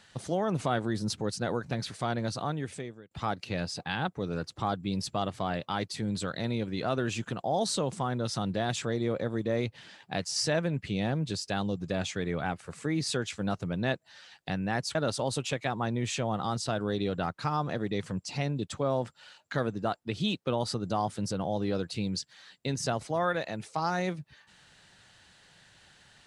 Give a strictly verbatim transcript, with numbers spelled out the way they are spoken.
The Floor on the Five Reasons Sports Network. Thanks for finding us on your favorite podcast app, whether that's Podbean, Spotify, iTunes, or any of the others. You can also find us on Dash Radio every day at seven p.m. Just download the Dash Radio app for free. Search for Nothing But Net, and that's us. Also, check out my new show on onside radio dot com every day from ten to twelve. Cover the, the Heat, but also the Dolphins and all the other teams in South Florida. And five...